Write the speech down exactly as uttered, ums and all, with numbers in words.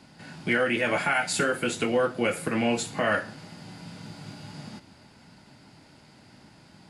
We already have a hot surface to work with for the most part.